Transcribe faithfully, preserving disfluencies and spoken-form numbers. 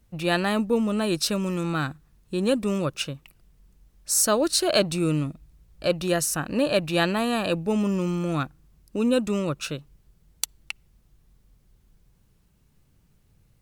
duanan bɔ mu na yɛkyɛ mu no ma yɛnyɛ dunwɔtwe. Sɛ wokyɛ aduonu, aduasa ne aduanan a ɛbɔ mu no mu a wonya dunwɔtwe.